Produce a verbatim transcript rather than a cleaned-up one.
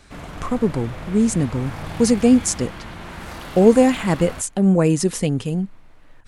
probable, reasonable, was against it. All their habits and ways of thinking,